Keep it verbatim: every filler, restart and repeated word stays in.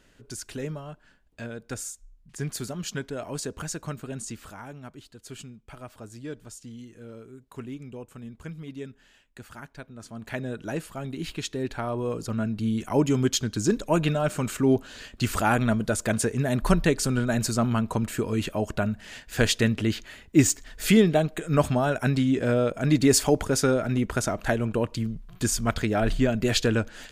Disclaimer, äh, das sind Zusammenschnitte aus der Pressekonferenz. Die Fragen habe ich dazwischen paraphrasiert, was die äh, Kollegen dort von den Printmedien gefragt hatten. Das waren keine Live-Fragen, die ich gestellt habe, sondern die Audiomitschnitte sind original von Flo. Die Fragen, damit das Ganze in einen Kontext und in einen Zusammenhang kommt, für euch auch dann verständlich ist. Vielen Dank nochmal an die, äh, an die D S V-Presse, an die Presseabteilung dort, die das Material hier an der Stelle